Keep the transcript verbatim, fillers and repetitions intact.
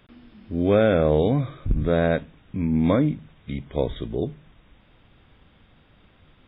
Well, that might be possible.